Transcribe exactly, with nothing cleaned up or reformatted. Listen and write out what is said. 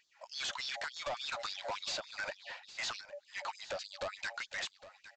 Olisiko ehkä hyvä verta juoni semmoinen isoinen ekoitasi, jota niitä kyteisi.